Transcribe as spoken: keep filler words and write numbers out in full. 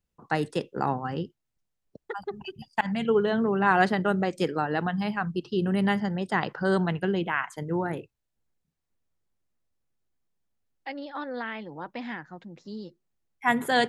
ไปเจ็ดร้อยฉันไม่รู้เรื่องรู้ราวแล้วฉันโดนใบเจ็ดร้อยแล้วมันให้ทำพิธีนู่นนี่นั่นฉันไม่จ่ายเพิ่มมันก็เลยด่าฉันด้วยอันนี้ออนไลน์หรือว่าไปหาเขาถึงที่ฉันเซิร์ช